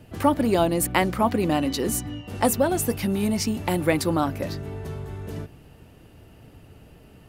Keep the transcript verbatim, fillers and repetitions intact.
property owners and property managers, as well as the community and rental market.